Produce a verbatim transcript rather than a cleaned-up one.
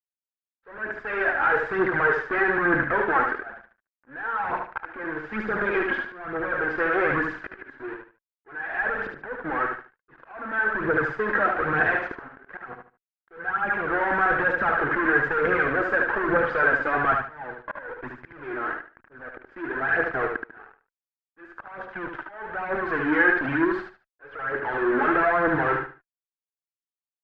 So let's say I sync my standard boat launcher. Now I can see something interesting on the web and say, hey, this interests me. When I add it to bookmark, it's automatically going to sync up with my Xcom account. So now I can go on my desktop computer and say, hey, what's that cool website I saw on my phone? Oh, it's DeviantArt, because I can see it in my Xcom account. This costs you twelve dollars a year to use. That's right, only one dollar a month.